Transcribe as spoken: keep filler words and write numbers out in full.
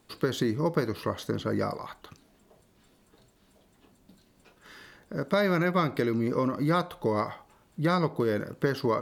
pesi opetuslastensa jalat. Päivän evankeliumi on jatkoa jalkojen pesua